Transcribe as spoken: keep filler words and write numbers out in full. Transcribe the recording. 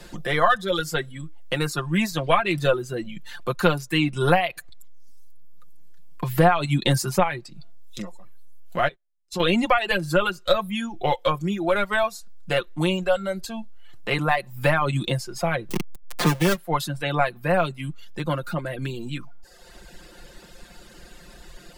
They are jealous of you, and it's a reason why they're jealous of you, because they lack value in society. Okay. Right? So anybody that's jealous of you or of me or whatever else that we ain't done nothing to, they lack value in society. So therefore, since they lack value, they're going to come at me and you.